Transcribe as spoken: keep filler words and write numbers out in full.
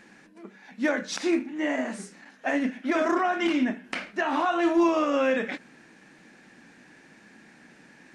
your cheapness, and you're running the Hollywood.